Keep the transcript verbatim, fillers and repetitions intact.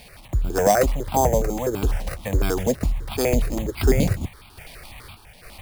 The rise and fall of the withers and their width change in the tree